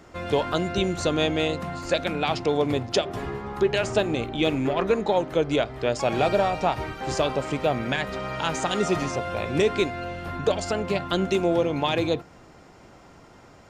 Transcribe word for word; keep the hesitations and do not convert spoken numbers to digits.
तो अंतिम समय में सेकंड लास्ट ओवर में जब पीटरसन ने इयन मॉर्गन को आउट कर दिया तो ऐसा लग रहा था कि साउथ अफ्रीका मैच आसानी से जीत सकता है, लेकिन डॉसन के अंतिम ओवर में मारे गए